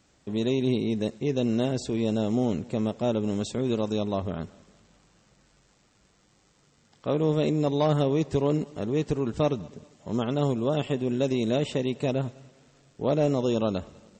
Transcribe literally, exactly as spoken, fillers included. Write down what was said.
بليله إذا الناس ينامون، كما قال ابن مسعود رضي الله عنه. قوله فإن الله وتر، الوتر الفرد، ومعناه الواحد الذي لا شريك له ولا نظير له،